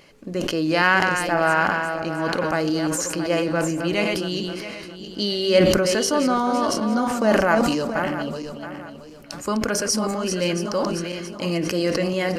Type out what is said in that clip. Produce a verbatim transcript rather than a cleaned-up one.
de que ya estaba en otro país, que ya iba a vivir aquí, y el proceso no, no fue rápido para mí. Fue un proceso muy lento en el que yo tenía